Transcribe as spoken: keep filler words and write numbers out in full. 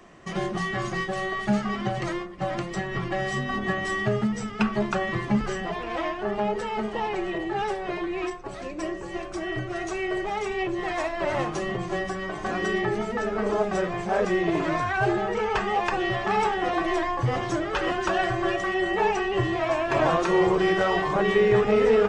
ضروري لو خليوني